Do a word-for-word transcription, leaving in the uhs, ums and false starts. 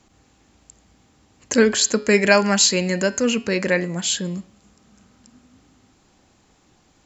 только что поиграл в машине да тоже поиграли в машину